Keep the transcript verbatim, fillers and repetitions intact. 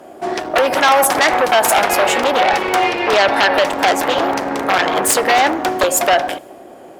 Or you can always connect with us on social media. We are Park Ridge Presby on Instagram, Facebook,